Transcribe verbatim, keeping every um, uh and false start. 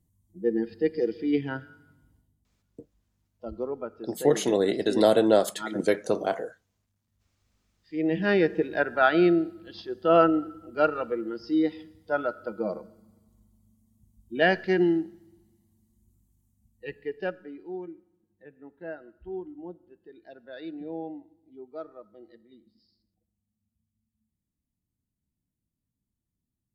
بنفتكر فيها تجربة. Unfortunately, it is not enough to convict the latter. في نهاية الأربعين الشيطان جرب المسيح ثلاث تجارب، لكن الكتاب بيقول إنه كان طول مدة الأربعين يوم يجرب من إبليس.